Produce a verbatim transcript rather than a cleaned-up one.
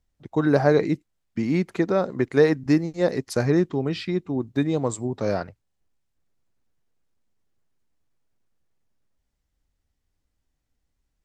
كل حاجة ايد بايد كده بتلاقي الدنيا اتسهلت ومشيت والدنيا مظبوطة يعني.